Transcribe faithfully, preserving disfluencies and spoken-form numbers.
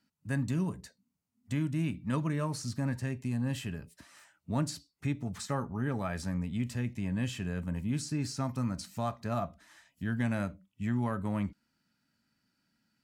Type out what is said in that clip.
then do it. Do deed. Nobody else is going to take the initiative. Once people start realizing that you take the initiative, and if you see something that's fucked up, you're going to, you are going